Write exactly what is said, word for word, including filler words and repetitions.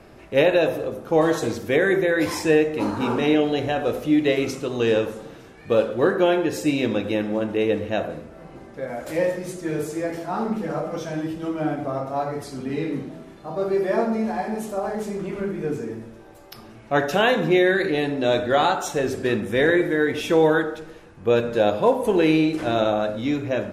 Ed, of, of course, is very, very sick, and he may only have a few days to live, but we're going to see him again one day in heaven. Der Ed ist ja sehr krank, er hat wahrscheinlich nur mehr ein paar Tage zu leben, aber wir werden ihn eines Tages im Himmel wiedersehen. Our time here in uh, Graz has been very, very short, but uh, hopefully uh, you have